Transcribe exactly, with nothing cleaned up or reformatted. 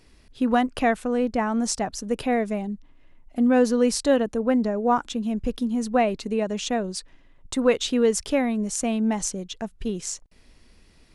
He went carefully down the steps of the caravan, and Rosalie stood at the window watching him picking his way to the other shows, to which he was carrying the same message of peace.